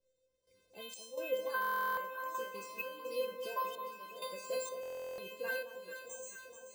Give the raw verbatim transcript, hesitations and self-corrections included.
And sure enough, it is really named George, the possessor, replied